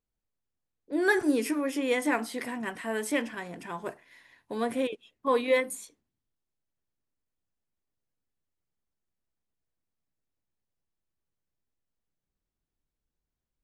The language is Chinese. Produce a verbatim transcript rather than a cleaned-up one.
那你是不是也想去看看他的现场演唱会？我们可以之后约起。